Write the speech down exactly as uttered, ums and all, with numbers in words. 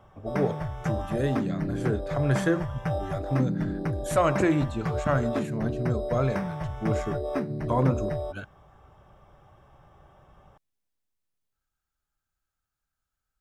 不过主角一样的是他们的身份不一样，他们上这一集和上一集是完全没有关联的，只不过是当的主角。